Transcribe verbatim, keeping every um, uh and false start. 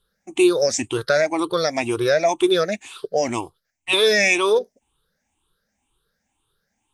contigo, o si tú estás de acuerdo con la mayoría de las opiniones o no. Pero